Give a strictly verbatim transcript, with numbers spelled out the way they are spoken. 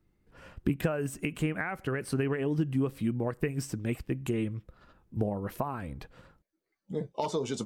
because it came after it, so they were able to do a few more things to make the game more refined. Yeah. Also, it's just